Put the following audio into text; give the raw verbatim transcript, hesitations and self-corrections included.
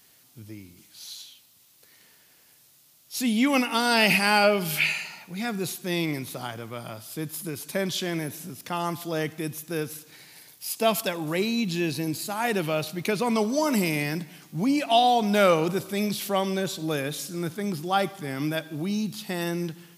these. See, you and I have, we have this thing inside of us. It's this tension, it's this conflict, it's this stuff that rages inside of us because on the one hand, we all know the things from this list and the things like them that we tend